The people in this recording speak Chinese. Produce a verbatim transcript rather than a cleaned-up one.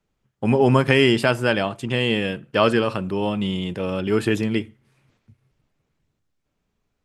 我们我们可以下次再聊。今天也了解了很多你的留学经历。